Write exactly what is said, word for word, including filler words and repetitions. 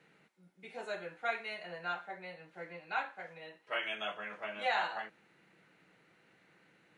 because I've been pregnant and then not pregnant and pregnant and not pregnant. Pregnant, not pregnant, pregnant, yeah. not pregnant.